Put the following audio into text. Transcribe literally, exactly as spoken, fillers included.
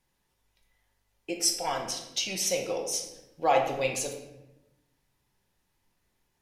It spawned two singles, Ride the Wings of